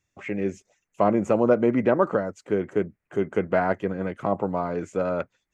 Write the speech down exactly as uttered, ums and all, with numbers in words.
option is finding someone that maybe Democrats could could could could back in, in a compromise. Uh,